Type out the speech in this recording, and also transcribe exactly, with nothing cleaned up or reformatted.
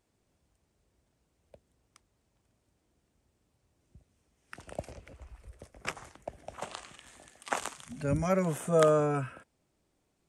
The amount of uh,